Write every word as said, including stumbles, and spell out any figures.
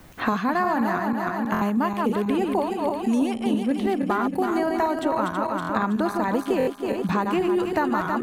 ᱦᱟᱦᱟᱲᱟᱣᱟᱱᱟ ᱟᱭᱢᱟ ᱠᱷᱮᱞᱳᱰᱤᱭᱟᱹ ᱠᱚ ᱱᱤᱭᱟᱹ ᱤᱵᱷᱮᱱᱴ ᱨᱮ ᱵᱟᱝᱠᱚ ᱱᱮᱣᱛᱟ ᱚᱪᱚᱜᱼᱟ ᱾ ᱟᱢ ᱫᱚ ᱥᱟᱹᱨᱤᱜᱮ ᱵᱷᱟᱜᱮ ᱦᱩᱭᱩᱜ ᱛᱟᱢᱟ ᱾